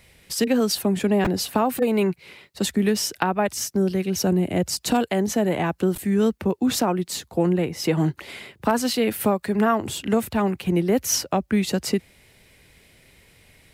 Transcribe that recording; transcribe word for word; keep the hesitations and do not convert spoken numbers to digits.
Sikkerhedsfunktionærernes fagforening, så skyldes arbejdsnedlæggelserne, at tolv ansatte er blevet fyret på usagligt grundlag, siger hun. Pressechef for Københavns Lufthavn Kenny Letz oplyser til